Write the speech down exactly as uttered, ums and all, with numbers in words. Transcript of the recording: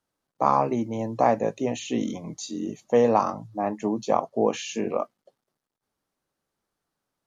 八零年代的电视影集《飞狼》男主角过世了。